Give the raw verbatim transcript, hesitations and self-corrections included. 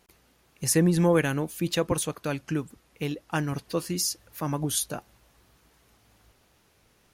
Ese mismo verano ficha por su actual club, el Anorthosis Famagusta.